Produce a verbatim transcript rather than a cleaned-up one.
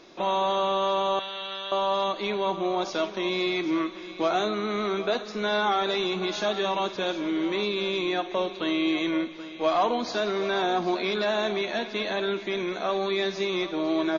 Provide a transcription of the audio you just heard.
وهو سقيم وأنبتنا عليه شجرة من يقطين وأرسلناه إلى مائة ألف أو يزيدون